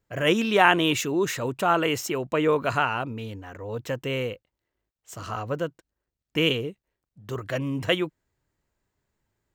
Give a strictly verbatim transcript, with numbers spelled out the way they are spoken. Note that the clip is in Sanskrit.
रैल्यानेषु शौचालयस्य उपयोगः मे न रोचते, सः अवदत्, ते दुर्गन्धयुक्ताः।